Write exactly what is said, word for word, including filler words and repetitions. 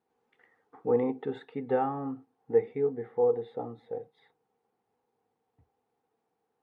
We need to ski down the hill before the sun sets.